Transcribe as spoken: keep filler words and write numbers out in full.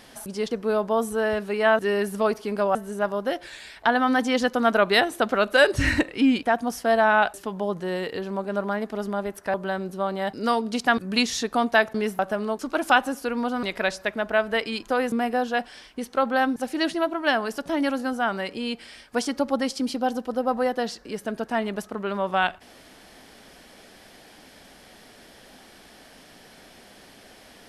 gdzie jeszcze były obozy, wyjazdy z Wojtkiem Gołazdy, zawody, ale mam nadzieję, że to nadrobię sto procent i ta atmosfera swobody, że mogę normalnie porozmawiać z kablem, dzwonię, no gdzieś tam bliższy kontakt jest z batem, no super facet, z którym można nie kraść tak naprawdę i to jest mega, że jest problem, za chwilę już nie ma problemu, jest totalnie rozwiązany i właśnie to podejście mi się bardzo podoba, bo ja też jestem totalnie bezproblemowa.